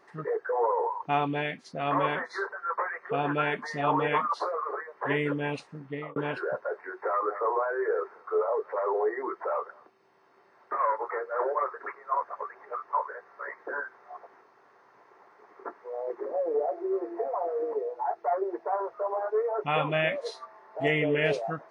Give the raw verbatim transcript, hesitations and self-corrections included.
Almax, Almax, Almax, Almax, Game Master, Game Master. I thought you were talking to somebody else, because I was talking when you were talking. Oh, okay. I wanted to, you know, somebody can know that thing. Almax, Game Master.